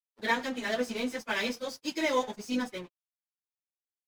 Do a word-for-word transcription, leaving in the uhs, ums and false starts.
gran cantidad de residencias para estos y creó oficinas técnicas.